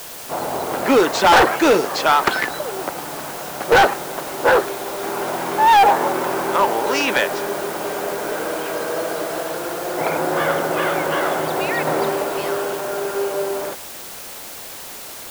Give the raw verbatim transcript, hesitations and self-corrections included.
Good, Chop. Good, Chop. Oh, leave it.